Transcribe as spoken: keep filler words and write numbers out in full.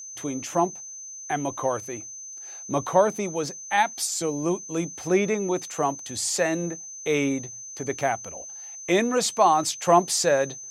between Trump and McCarthy. McCarthy was absolutely pleading with Trump to send aid to the Capitol. In response, Trump said,